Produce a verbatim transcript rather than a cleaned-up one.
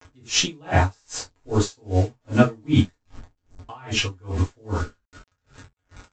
If she lasts, poor soul, another week, I shall go before her.